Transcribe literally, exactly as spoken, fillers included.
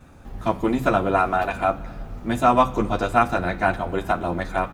ขอบคุณที่สละเวลามานะครับไม่ทราบว่าคุณพอจะทราบสถานการณ์ของบริษัทเราไหมครับ